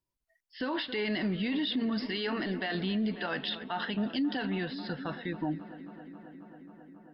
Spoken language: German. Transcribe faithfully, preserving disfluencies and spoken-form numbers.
So stehen im Jüdischen Museum in Berlin die deutschsprachigen Interviews zur Verfügung.